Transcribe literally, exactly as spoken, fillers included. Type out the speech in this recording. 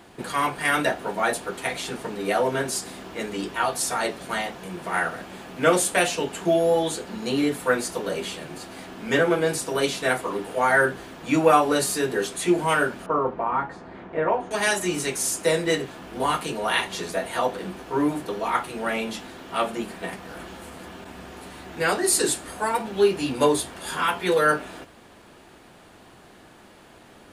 compound that provides protection from the elements in the outside plant environment. No special tools needed for installations. Minimum installation effort required. U L listed, there's two hundred per box. And it also has these extended locking latches that help improve the locking range of the connector. Now this is probably the most popular